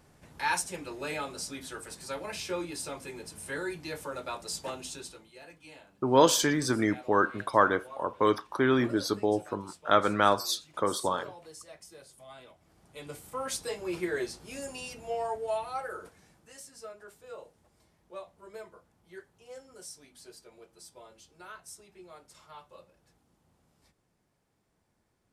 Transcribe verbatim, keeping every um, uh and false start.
asked him to lay on the sleep surface because I want to show you something that's very different about the sponge system yet again. The Welsh cities of Newport and Cardiff are both clearly visible from Avonmouth's coastline. And the first thing we hear is, you need more water. This is underfilled. Well, remember, you're in the sleep system with the sponge, not sleeping on top of it.